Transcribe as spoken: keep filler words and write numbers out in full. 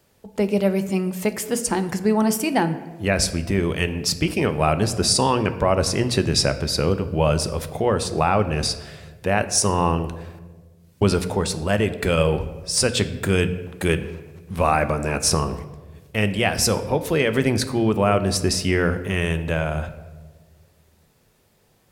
Hope they get everything fixed this time because we want to see them. Yes, we do. And speaking of loudness, the song that brought us into this episode was, of course, Loudness. That song was, of course, Let It Go. Such a good, good vibe on that song. And yeah, so hopefully everything's cool with Loudness this year. And uh,